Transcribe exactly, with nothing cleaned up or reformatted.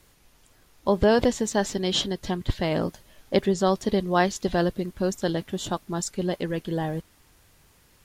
Although this assassination attempt failed, it resulted in Weiss developing post-electroshock muscular irregularities.